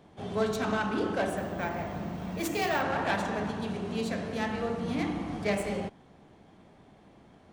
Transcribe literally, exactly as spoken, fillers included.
वो क्षमा भी कर सकता है। इसके अलावा राष्ट्रपति की वित्तीय शक्तियाँ भी होती हैं, जैसे